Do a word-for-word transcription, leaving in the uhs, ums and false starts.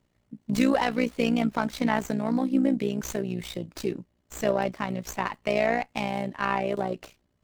do everything and function as a normal human being, so you should too. So I kind of sat there and I like